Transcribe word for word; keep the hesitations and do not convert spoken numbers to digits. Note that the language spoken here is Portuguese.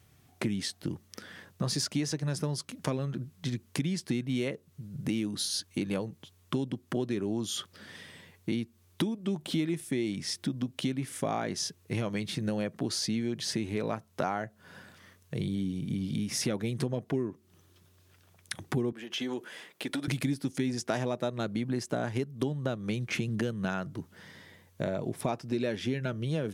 Cristo. Não se esqueça que nós estamos falando de Cristo, Ele é Deus, Ele é o Todo-Poderoso. E tudo que Ele fez, tudo que Ele faz, realmente não é possível de se relatar. E, e, e se alguém toma por, por objetivo que tudo que Cristo fez está relatado na Bíblia, está redondamente enganado. Uh, o fato dele agir na minha